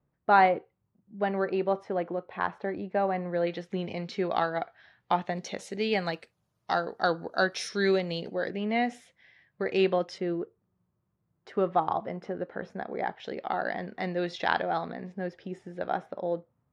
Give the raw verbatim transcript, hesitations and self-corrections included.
but when we're able to like look past our ego and really just lean into our authenticity and like our our, our true innate worthiness, we're able to to evolve into the person that we actually are. And, and those shadow elements, those pieces of us, the old